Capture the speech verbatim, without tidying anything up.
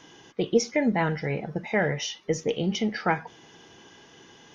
The eastern boundary of the parish is the ancient track.